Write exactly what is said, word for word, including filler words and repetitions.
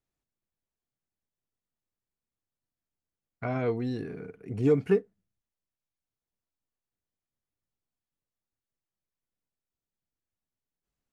Ah oui, euh, Guillaume Play?